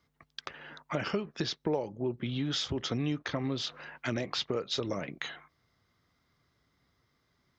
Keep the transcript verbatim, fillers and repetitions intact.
I hope this blog will be useful to newcomers and experts alike.